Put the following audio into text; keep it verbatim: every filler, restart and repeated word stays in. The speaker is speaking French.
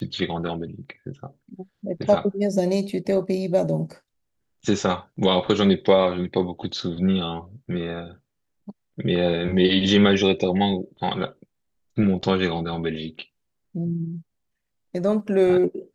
J'ai grandi en Belgique, c'est ça. Les C'est trois ça. premières années, tu étais aux Pays-Bas, donc. C'est ça. Bon, après, j'en ai pas, j'en ai pas beaucoup de souvenirs, hein, mais, euh, mais, euh, mais j'ai majoritairement, enfin, là, tout mon temps, j'ai grandi en Belgique. Mm. Et donc, Ouais. le,